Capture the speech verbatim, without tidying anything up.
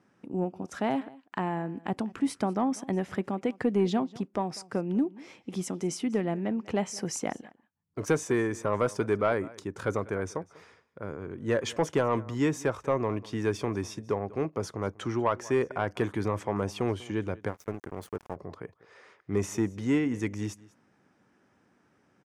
Ou au contraire, a-t-on plus tendance à ne fréquenter que des gens qui pensent comme nous et qui sont issus de la même classe sociale? Donc ça, c'est un vaste débat et qui est très intéressant. Euh, y a, je pense qu'il y a un biais certain dans l'utilisation des sites de rencontres parce qu'on a toujours accès à quelques informations au sujet de la personne que l'on souhaite rencontrer. Mais ces biais, ils existent